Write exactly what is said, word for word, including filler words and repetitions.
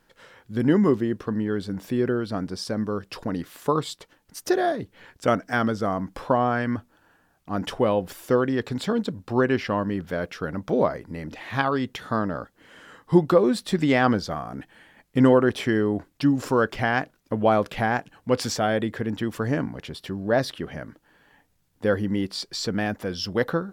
The new movie premieres in theaters on December twenty-first. It's today. It's on Amazon Prime on twelve thirty. It concerns a British Army veteran, a boy named Harry Turner, who goes to the Amazon in order to do for a cat, a wild cat, what society couldn't do for him, which is to rescue him. There he meets Samantha Zwicker,